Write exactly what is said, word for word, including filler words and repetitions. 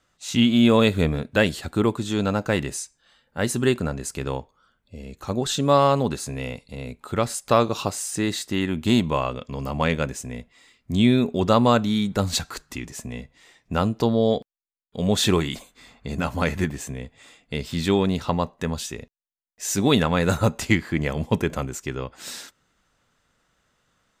シーイーオーエフエム だいひゃくろくじゅうななかいです。アイスブレイクなんですけど、えー、鹿児島のですね、えー、クラスターが発生しているゲイバーの名前がですね、ニューオダマリー男爵っていうですね、なんとも面白い名前でですね、えー、非常にハマってまして、すごい名前だなっていうふうには思ってたんですけど、